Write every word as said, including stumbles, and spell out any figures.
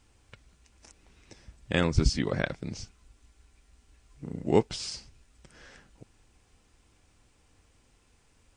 And let's just see what happens. Whoops.